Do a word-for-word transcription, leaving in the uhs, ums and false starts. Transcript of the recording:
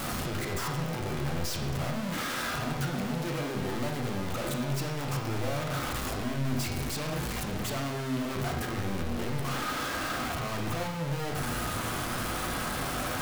이렇게 푸드코드를 나눴습니다. 아무튼 문제별로 논란이 되니까 이재명 후보가 본인이 직접 입장을 발표를 했는데요. 아, 이건 뭐